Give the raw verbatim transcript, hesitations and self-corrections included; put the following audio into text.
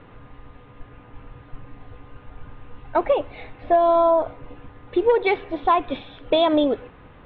Okay, so people just decide to spam me with